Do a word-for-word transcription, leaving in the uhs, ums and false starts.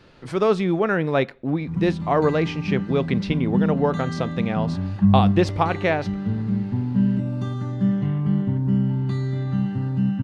For those of you wondering, like, we this our relationship will continue. We're going to work on something else. Uh, this podcast